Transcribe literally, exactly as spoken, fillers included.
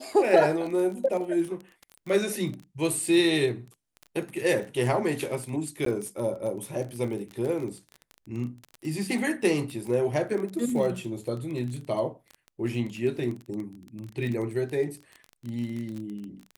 É, não, não- talvez não. Mas assim, você. É porque, é, porque realmente as músicas, a- a- os raps americanos, hum, existem vertentes, né? O rap é muito Uhum. forte nos Estados Unidos e tal. Hoje em dia tem, tem um trilhão de vertentes. E,